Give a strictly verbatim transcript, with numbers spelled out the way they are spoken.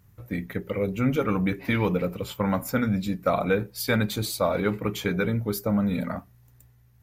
che per raggiungere l'obiettivo della trasformazione digitale sia necessario procedere in questa maniera.